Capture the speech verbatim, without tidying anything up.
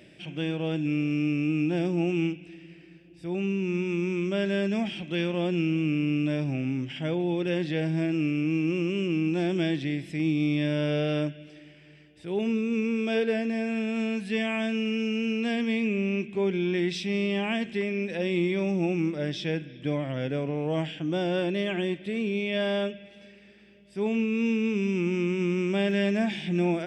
لنحضرنهم ثم لنحضرنهم حول جهنم جثيا ثم لننزعن من كل شيعة أيهم أشد على الرحمن عتيا ثم لنحن